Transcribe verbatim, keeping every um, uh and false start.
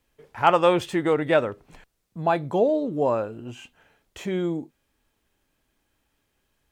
How do those two go together? My goal was to